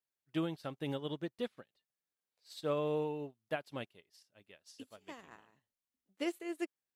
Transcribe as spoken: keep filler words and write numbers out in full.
doing something a little bit different. So that's my case, I guess, if I'm making it. This is a